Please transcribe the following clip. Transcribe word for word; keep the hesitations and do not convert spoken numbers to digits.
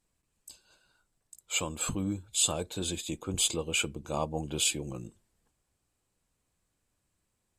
Schon früh zeigte sich die künstlerische Begabung des Jungen.